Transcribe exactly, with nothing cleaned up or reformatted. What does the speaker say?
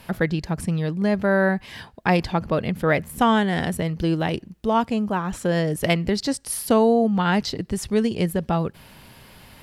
or for detoxing your liver. I talk about infrared saunas and blue light blocking glasses, and there's just so much. This really is about